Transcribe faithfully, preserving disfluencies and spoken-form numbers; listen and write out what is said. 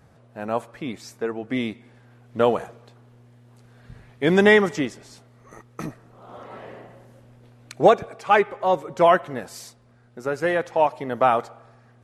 and of peace there will be no end. In the name of Jesus. What type of darkness is Isaiah talking about